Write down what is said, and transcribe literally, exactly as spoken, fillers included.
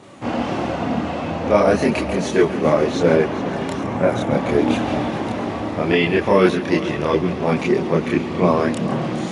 but I think it can still fly, so that's quite good. I mean, if I was a pigeon, I wouldn't like it if I couldn't fly.